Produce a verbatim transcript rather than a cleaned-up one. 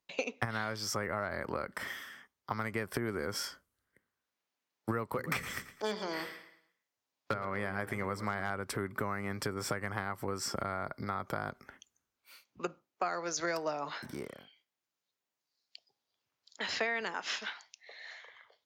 And I was just like, all right, look, I'm going to get through this real quick. Mm-hmm. So, yeah, I think it was my attitude going into the second half was uh, not that. The bar was real low. Yeah. Fair enough.